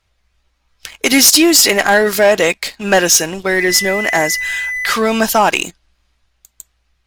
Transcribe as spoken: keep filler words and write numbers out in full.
It is used in Ayurvedic medicine where it is known as Kurumathati.